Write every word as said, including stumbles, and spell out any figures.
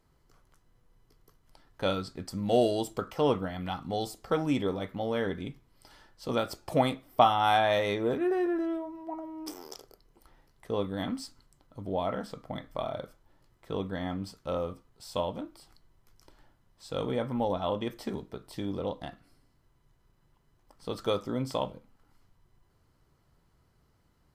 because it's moles per kilogram, not moles per liter like molarity. So that's zero point five kilograms of water, so zero point five kilograms of solvent. So we have a molality of two, we'll put two little n. So let's go through and solve it.